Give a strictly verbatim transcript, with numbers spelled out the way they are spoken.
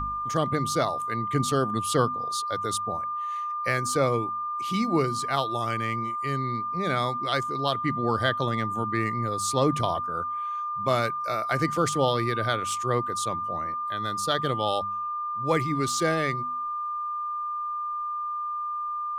Trump himself in conservative circles at this point. And so he was outlining in, you know, I, a lot of people were heckling him for being a slow talker. But uh, I think, first of all, he had had a stroke at some point. And then second of all, what he was saying